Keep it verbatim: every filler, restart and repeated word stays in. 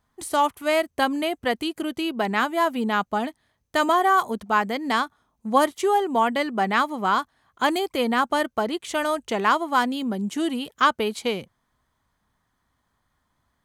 Software તમને પ્રતિકૃતિ બનાવ્યા વિના પણ તમારા ઉત્પાદનના વર્ચ્યુઅલ મોડલ બનાવવા અને તેના પર પરીક્ષણો ચલાવવાની મંજૂરી આપે છે.